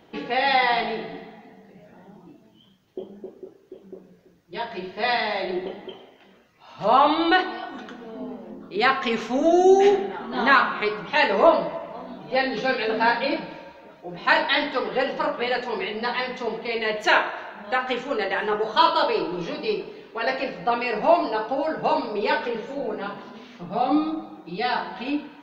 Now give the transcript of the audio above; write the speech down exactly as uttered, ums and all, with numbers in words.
يقفان يقفان هم يقفون حيت بحال هم ديال الجمع الغائب وبحال انتم غير الفرق بيناتهم عندنا انتم كاينه تا تقفون لان مخاطبين موجودين، ولكن في الضمير هم نقول هم يقفون هم يقفون.